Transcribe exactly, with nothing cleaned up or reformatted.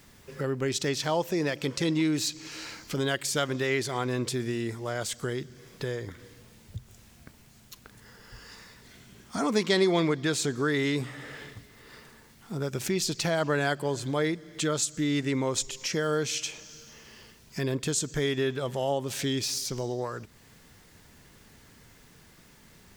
Everybody stays healthy, and that continues for the next seven days on into the last great day. I don't think anyone would disagree that the Feast of Tabernacles might just be the most cherished and anticipated of all the feasts of the Lord.